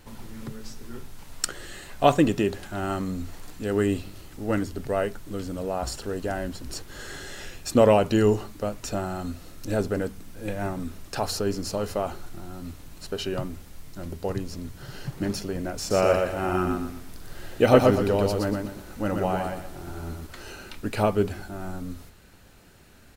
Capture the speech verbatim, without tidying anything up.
on the rest of the group? I think it did. Um, yeah, we went into the break losing the last three games. It's it's not ideal, but um, it has been a um, tough season so far, um, especially on you know, the bodies and mentally and that. So um, yeah, hopefully, hopefully the guys, guys went went, went away, um, recovered. Um,